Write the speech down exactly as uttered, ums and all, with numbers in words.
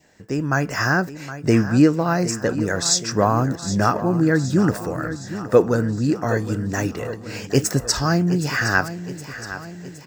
They might have, they realize that we are strong not when we are uniform, but when we are united. It's the time we have